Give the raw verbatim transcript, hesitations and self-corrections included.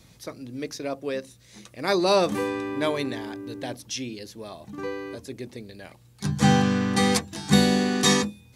something to mix it up with. And I love knowing that, that that's G as well. That's a good thing to know.